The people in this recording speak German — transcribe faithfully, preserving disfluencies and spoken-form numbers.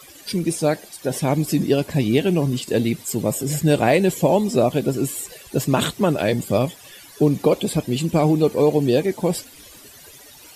schon gesagt, das haben sie in ihrer Karriere noch nicht erlebt, sowas. Das ist eine reine Formsache, das ist, das macht man einfach. Und Gott, das hat mich ein paar hundert Euro mehr gekostet.